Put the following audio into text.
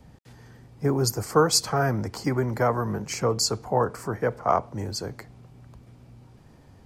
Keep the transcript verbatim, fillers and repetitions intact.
It was the first time the Cuban government showed support for hip hop music.